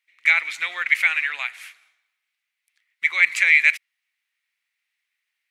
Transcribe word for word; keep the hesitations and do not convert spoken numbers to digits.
God was nowhere to be found in your life. Let me go ahead and tell you, that's